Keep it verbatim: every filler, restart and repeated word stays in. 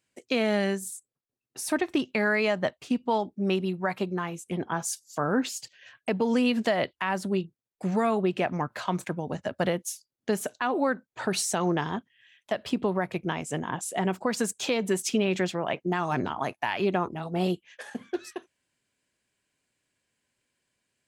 is sort of the area that people maybe recognize in us first. I believe that as we grow, we get more comfortable with it, but it's this outward persona that people recognize in us. And of course, as kids, as teenagers, we're like, no, I'm not like that. You don't know me.